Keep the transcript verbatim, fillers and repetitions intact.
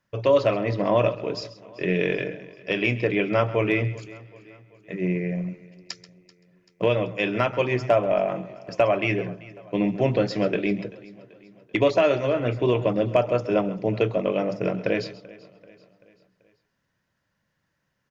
todos a la misma hora, pues. Eh, el Inter y el Napoli. eh, bueno, el Napoli estaba, estaba líder, con un punto encima del Inter. Y vos sabes, ¿no? En el fútbol cuando empatas te dan un punto y cuando ganas te dan tres.